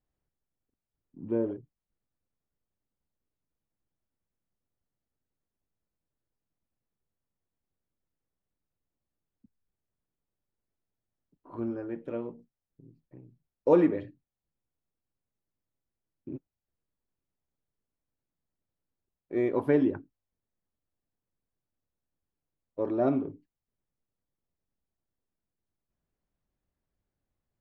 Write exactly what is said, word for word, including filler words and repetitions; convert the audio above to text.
Dale. Con la letra O. Oliver. Eh, Ofelia. Orlando.